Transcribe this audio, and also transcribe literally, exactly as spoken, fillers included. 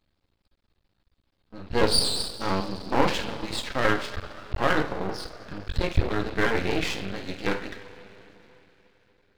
this um, motion of these charged particles, in particular the variation that you get